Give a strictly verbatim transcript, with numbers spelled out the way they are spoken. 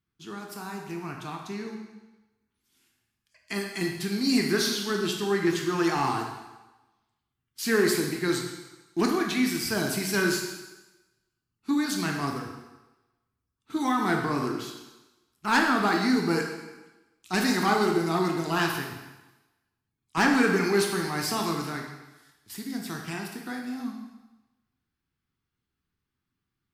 are outside. They want to talk to you. And, and to me, this is where the story gets really odd. Seriously, because look at what Jesus says. He says, who is my mother? Who are my brothers? Now, I don't know about you, but I think if I would have been, I would have been laughing. I would have been whispering to myself. I was like, is he being sarcastic right now?